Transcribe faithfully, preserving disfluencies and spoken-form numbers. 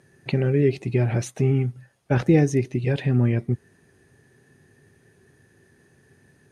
کنار یکدیگر هستیم، وقتی از یکدیگر حمایت می